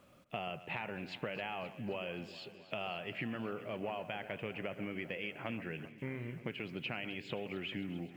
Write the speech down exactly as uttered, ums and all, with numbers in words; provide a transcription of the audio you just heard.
uh, pattern spread out was, uh, if you remember a while back, I told you about the movie The eight hundred, mm-hmm. which was the Chinese soldiers who